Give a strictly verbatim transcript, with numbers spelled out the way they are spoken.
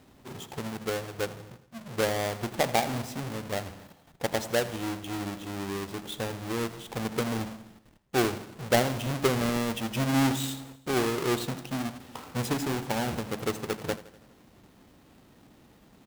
como da, da, da, do trabalho em si, né? Da capacidade de, de, de execução dos outros, como também pô, da, de internet, de luz. Pô, eu, eu sinto que, não sei se eu vou falar um tempo atrás,